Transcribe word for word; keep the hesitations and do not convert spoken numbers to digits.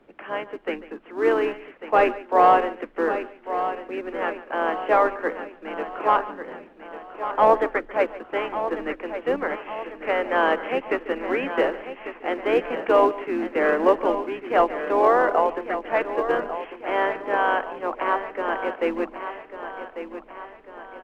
the kinds of things. It's really quite broad and diverse. We even have uh, shower curtains made of cotton, all different types of things, and the consumer can uh, take this and read this, and they can go to their local retail store, all different types of them, and uh, you know, ask uh, if they would, if they would.